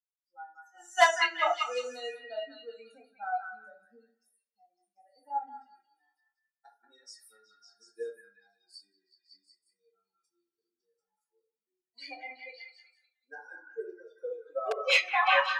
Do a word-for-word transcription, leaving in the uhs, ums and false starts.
Seven got rumors, you know, people really think about who and who came together. Is there anything in that? I mean, that's for instance, it's definitely not as serious as easy to get on to the Nah, I'm pretty much covered about